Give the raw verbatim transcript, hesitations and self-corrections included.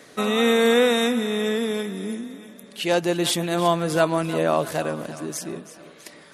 کیا دلشون امام زمانی آخر مجلسیه؟